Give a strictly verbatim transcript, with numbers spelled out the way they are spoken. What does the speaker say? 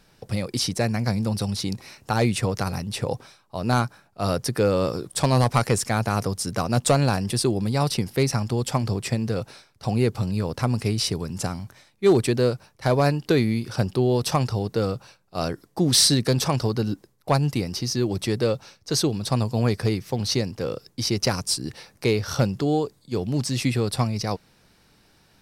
朋友一起在南港运动中心打羽球、打篮球。哦，那呃，这个创造到 Podcast， 刚刚大家都知道，那专栏就是我们邀请非常多创投圈的同业朋友，他们可以写文章，因为我觉得台湾对于很多创投的呃故事跟创投的观点，其实我觉得这是我们创投公会可以奉献的一些价值，给很多有募资需求的创业家。